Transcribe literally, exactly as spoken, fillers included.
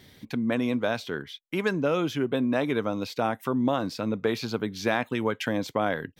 to many investors, even those who have been negative on the stock for months on the basis of exactly what transpired.